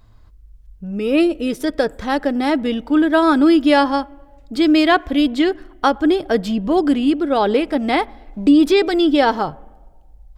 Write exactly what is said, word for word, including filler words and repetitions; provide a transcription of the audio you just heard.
में इस तत्थै कन्नै बिलकुल र्हान होई गेआ हा जे मेरा फ्रिज अपने अजीबो गरीब रौले कन्नै डीजे बनी गेआ हा!